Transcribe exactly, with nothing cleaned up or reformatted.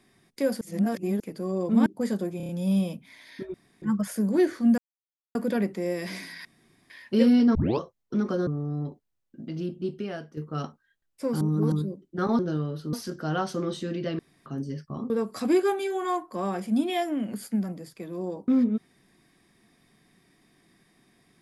手はそうですね、言えるけど、うん、前越した時に、うん、なんかすごい踏んだくられて。えー、なんか、なんかあのリ、リペアっていうか、そうそうそう。なんだろう、そのすからその修理代みたいな感じですか？だから壁紙をなんかにねん住んだんですけど、うんうん